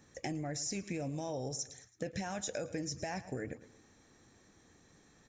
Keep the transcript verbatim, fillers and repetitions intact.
and marsupial moles, the pouch opens backward.